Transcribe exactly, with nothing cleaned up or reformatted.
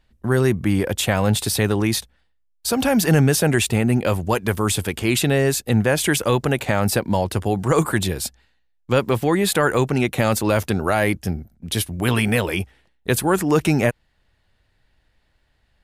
really be a challenge to say the least. Sometimes in a misunderstanding of what diversification is, investors open accounts at multiple brokerages. But before you start opening accounts left and right and just willy-nilly, it's worth looking at